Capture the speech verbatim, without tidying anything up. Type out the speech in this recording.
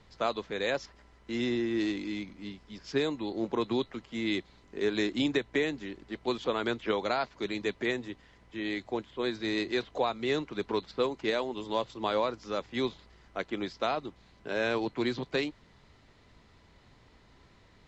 o Estado oferece, e, e, e sendo um produto que ele independe de posicionamento geográfico, ele independe de condições de escoamento de produção, que é um dos nossos maiores desafios aqui no Estado, é, o turismo tem